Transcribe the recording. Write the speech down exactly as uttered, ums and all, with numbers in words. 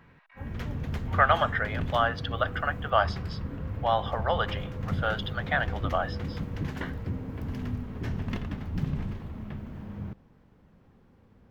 Chronometry applies to electronic devices, while horology refers to mechanical devices.